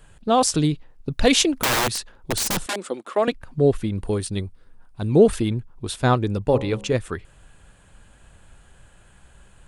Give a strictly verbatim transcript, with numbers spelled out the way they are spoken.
Lastly, the patient Cruz was suffering from chronic morphine poisoning, and morphine was found in the body of Jeffrey.